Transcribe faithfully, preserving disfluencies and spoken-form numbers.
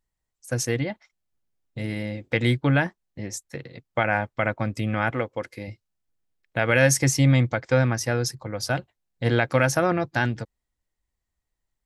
esta serie, eh, película, este, para, para continuarlo, porque la verdad es que sí me impactó demasiado ese Colosal. El acorazado no tanto.